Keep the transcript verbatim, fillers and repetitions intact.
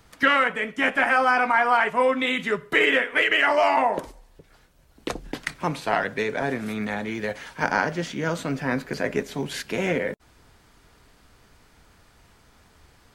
Good, then get the hell out of my life. Who needs you? Beat it. Leave me alone. I'm sorry, babe. I didn't mean that either. I, I just yell sometimes because I get so scared.